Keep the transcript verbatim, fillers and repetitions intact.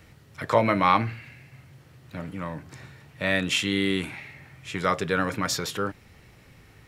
I called my mom, you know, and she, she was out to dinner with my sister.